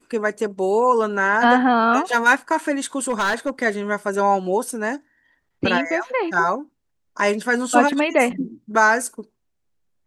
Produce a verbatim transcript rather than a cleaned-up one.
porque vai ter bolo, nada. Ela Aham, já vai ficar feliz com o churrasco, porque a gente vai fazer um almoço, né? Pra sim, ela e perfeito. tal. Aí a gente faz um Ótima ideia. churrasco básico.